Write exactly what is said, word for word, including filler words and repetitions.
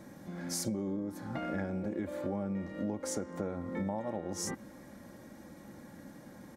smooth, and if one looks at the models,